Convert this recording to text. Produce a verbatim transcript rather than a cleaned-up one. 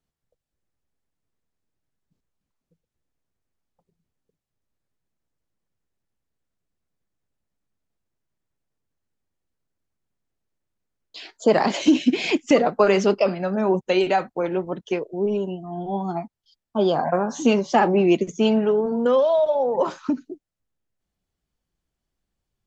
¿Será, será por eso que a mí no me gusta ir a pueblo? Porque, uy, no, allá, sí, o sea, vivir sin luz, no.